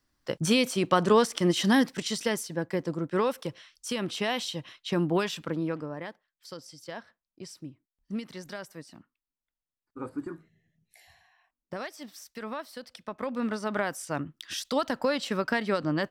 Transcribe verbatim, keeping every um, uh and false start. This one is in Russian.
Т дети и подростки начинают причислять себя к этой группировке тем чаще, чем больше про нее говорят в соцсетях и СМИ. Дмитрий, здравствуйте. Здравствуйте. Давайте сперва все-таки попробуем разобраться, что такое ЧВК Рёдан.